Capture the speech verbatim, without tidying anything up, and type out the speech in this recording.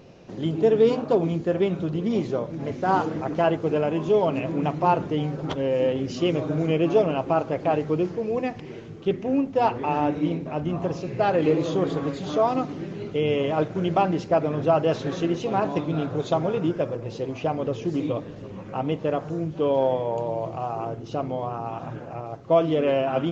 L'intervento, un intervento diviso, metà a carico della Regione, una parte in, eh, insieme Comune e Regione, una parte a carico del Comune, che punta ad, in, ad intercettare le risorse che ci sono. E alcuni bandi scadono già adesso il sedici marzo, quindi incrociamo le dita, perché se riusciamo da subito a mettere a punto, a, diciamo, a, a cogliere, a